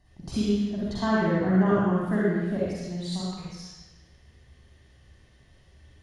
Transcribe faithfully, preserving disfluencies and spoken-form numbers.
The teeth of a tiger are not more firmly fixed in their sockets.